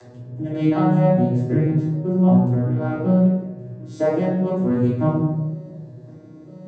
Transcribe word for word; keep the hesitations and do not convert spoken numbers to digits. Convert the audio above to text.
In the unhappy experience with long-term reliability. Second, look where they come.